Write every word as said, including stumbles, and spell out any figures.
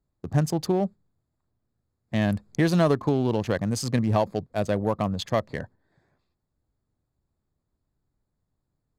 the pencil tool. And here's another cool little trick, and this is going to be helpful as I work on this truck here.